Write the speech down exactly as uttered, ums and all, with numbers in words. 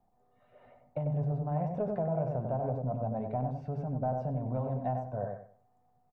Entre sus maestros cabe resaltar a los norteamericanos Susan Batson y William Esper.